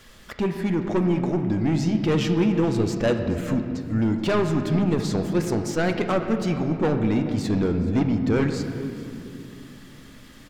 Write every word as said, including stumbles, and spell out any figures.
Quel fut le premier groupe de musique à jouer dans un stade de foot? Le quinze août mille neuf cent soixante-cinq, un petit groupe anglais qui se nomme les Beatles